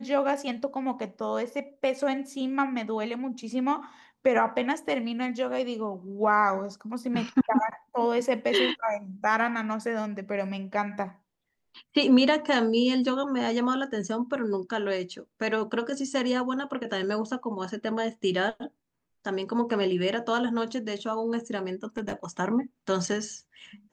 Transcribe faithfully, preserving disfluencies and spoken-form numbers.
yoga siento como que todo ese peso encima me duele muchísimo, pero apenas termino el yoga y digo, wow, es como si me quitaran todo ese peso y lo aventaran a no sé dónde, pero me encanta. Sí, mira que a mí el yoga me ha llamado la atención, pero nunca lo he hecho. Pero creo que sí sería buena porque también me gusta como ese tema de estirar. También como que me libera todas las noches. De hecho, hago un estiramiento antes de acostarme. Entonces,